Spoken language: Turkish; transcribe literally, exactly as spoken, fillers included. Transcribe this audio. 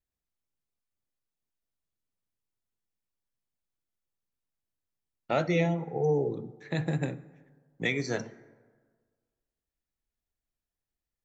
Hadi ya. O ne güzel.